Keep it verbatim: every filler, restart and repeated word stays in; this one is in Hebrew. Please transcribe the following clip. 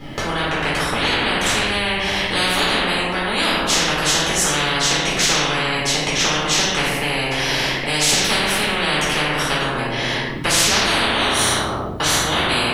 תמונה בבית החולים, להתחיל לעבוד עם מיומנויות של בקשת עזרה, של תקשורת, של תקשורת משתפת, שכן אפילו לעדכן וכדומה. בשלב הארוך, הכרוני,